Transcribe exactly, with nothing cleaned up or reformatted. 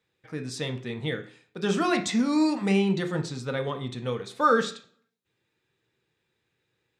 exactly the same thing here. But there's really two main differences that I want you to notice. First,